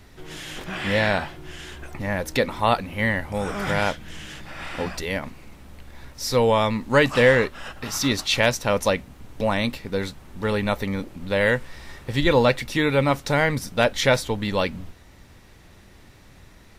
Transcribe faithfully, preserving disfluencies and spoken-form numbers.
Yeah. Yeah, it's getting hot in here. Holy crap. Oh, damn. So, um, right there, you see his chest, how it's, like, blank. There's really nothing there. If you get electrocuted enough times, that chest will be, like,